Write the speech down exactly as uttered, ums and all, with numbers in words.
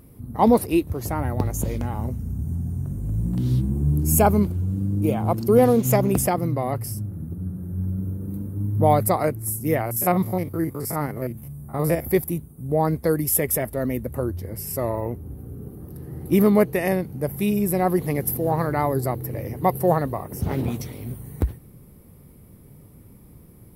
Almost eight percent, I want to say now. Seven, yeah, up three hundred seventy-seven bucks. Well, it's, it's yeah, seven point three percent. Like, I was at fifty-one thirty-six after I made the purchase. So, even with the the fees and everything, it's four hundred dollars up today. I'm up four hundred bucks on VeChain.